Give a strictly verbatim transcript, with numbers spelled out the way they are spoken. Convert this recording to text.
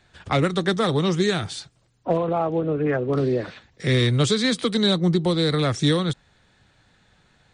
Alberto, ¿qué tal? Buenos días. Hola, buenos días, buenos días. Eh, no sé si esto tiene algún tipo de relación.